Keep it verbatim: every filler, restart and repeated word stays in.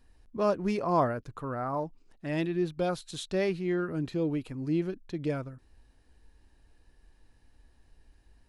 But we are at the corral, and it is best to stay here until we can leave it together.